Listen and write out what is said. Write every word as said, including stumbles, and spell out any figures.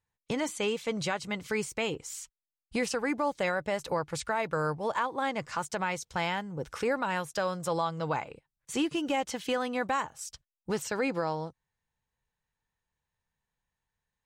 in a safe and judgment-free space. Your Cerebral therapist or prescriber will outline a customized plan with clear milestones along the way, so you can get to feeling your best. With Cerebral,